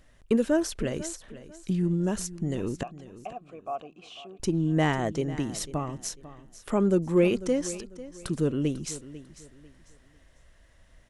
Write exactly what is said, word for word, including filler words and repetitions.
In the first place, you must know that everybody is shooting mad in these parts, from the greatest to the least.